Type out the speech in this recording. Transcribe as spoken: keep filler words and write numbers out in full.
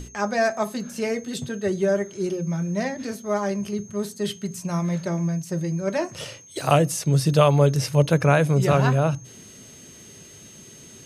Aber offiziell bist du der Jörg Edelmann, ne? Das war eigentlich bloß der Spitzname damals ein wenig, oder? Ja, jetzt muss ich da mal das Wort ergreifen und ja. sagen, ja,